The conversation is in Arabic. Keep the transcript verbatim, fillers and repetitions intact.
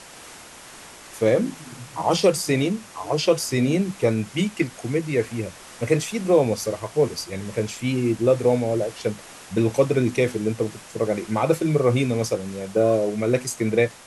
فاهم؟ عشر سنين، عشر سنين كان بيك الكوميديا فيها. ما كانش فيه دراما الصراحه خالص، يعني ما كانش فيه لا دراما ولا اكشن بالقدر الكافي اللي انت ممكن تتفرج عليه، ما عدا فيلم الرهينه مثلا يعني، ده وملاك اسكندريه.